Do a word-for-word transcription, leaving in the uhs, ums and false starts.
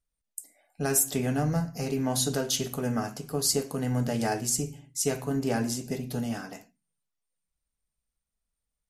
L'alstrionam è rimosso dal circolo ematico sia con emodialisi sia con dialisi peritoneale.